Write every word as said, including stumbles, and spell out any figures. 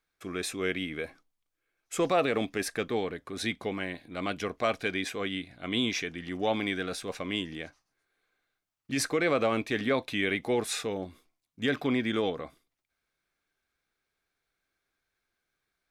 sulle sue rive. Suo padre era un pescatore, così come la maggior parte dei suoi amici e degli uomini della sua famiglia. Gli scorreva davanti agli occhi il ricorso di alcuni di loro.